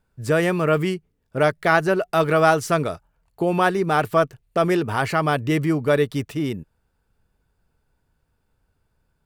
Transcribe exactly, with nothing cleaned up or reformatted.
जयम रवि र काजल अग्रवालसँग कोमालीमार्फत तमिल भाषामा डेब्यू गरेकी थिइन्।